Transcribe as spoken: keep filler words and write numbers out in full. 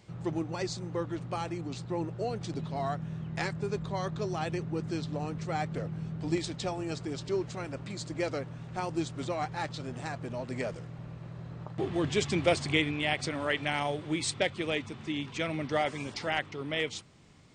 from when Weissenberger's body was thrown onto the car after the car collided with his lawn tractor. Police are telling us they're still trying to piece together how this bizarre accident happened altogether. We're just investigating the accident right now. We speculate that the gentleman driving the tractor may have